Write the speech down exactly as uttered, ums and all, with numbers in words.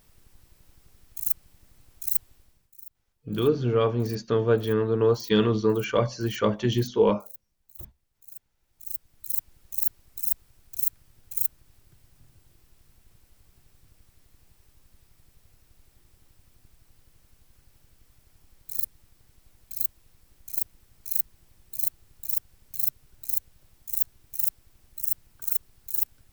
Duas jovens estão vadeando no oceano usando shorts e shorts de suor.